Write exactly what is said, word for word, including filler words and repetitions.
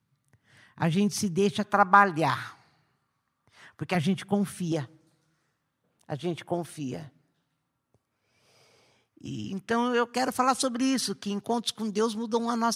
A gente se deixa trabalhar, porque a gente confia. A gente confia. E, então, eu quero falar sobre isso, que encontros com Deus mudam a nossa